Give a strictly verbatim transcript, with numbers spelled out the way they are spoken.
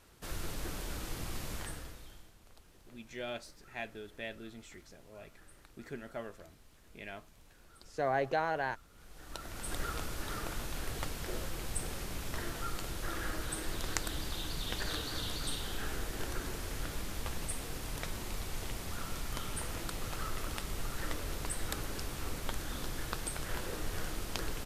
we just had those bad losing streaks that were like we couldn't recover from, you know. So I gotta.